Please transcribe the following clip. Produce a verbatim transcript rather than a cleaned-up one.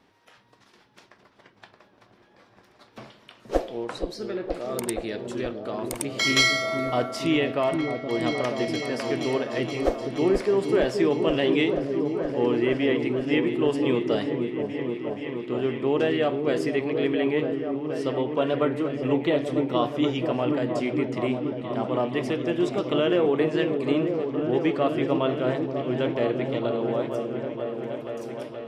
और सबसे पहले कार देखिए, एक्चुअली यार काफ़ी ही अच्छी है कार। और यहाँ पर आप देख सकते हैं इसके डोर, आई थिंक डोर इसके दोस्तों ऐसे ओपन रहेंगे और ये भी आई थिंक ये भी क्लोज नहीं होता है। तो जो डोर है ये आपको ऐसे ही देखने के लिए मिलेंगे, सब ओपन है। बट जो लुक है एक्चुअली काफ़ी ही कमाल का है जी टी थ्री। यहाँ पर आप देख सकते हैं जो इसका कलर है ऑरेंज एंड ग्रीन, वो भी काफ़ी कमाल का है। और इधर टायर पे क्या लगा हुआ है